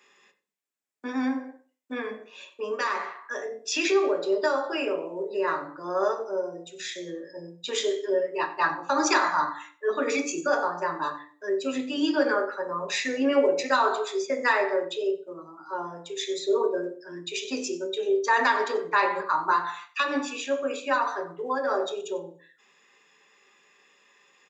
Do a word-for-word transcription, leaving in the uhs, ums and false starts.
嗯哼，嗯，明白。呃，其实我觉得会有两个，呃，就是呃，就是呃，两两个方向哈，呃，或者是几个方向吧。呃，就是第一个呢，可能是因为我知道，就是现在的这个呃，就是所有的呃，就是这几个就是加拿大的这五大银行吧，他们其实会需要很多的这种